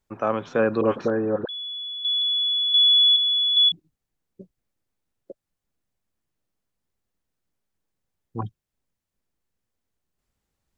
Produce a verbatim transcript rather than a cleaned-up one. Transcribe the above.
انت عامل فيها إيه؟ دورك ايه ولا؟